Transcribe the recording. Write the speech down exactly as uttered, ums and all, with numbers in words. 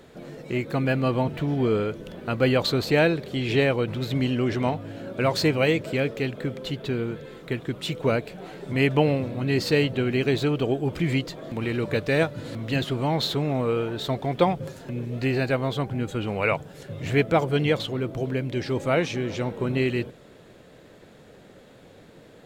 est quand même avant tout euh, un bailleur social qui gère douze mille logements. Alors c'est vrai qu'il y a quelques, petites, euh, quelques petits couacs, mais bon, on essaye de les résoudre au, au plus vite. Bon, les locataires, bien souvent, sont, euh, sont contents des interventions que nous faisons. Alors, je ne vais pas revenir sur le problème de chauffage, j'en connais les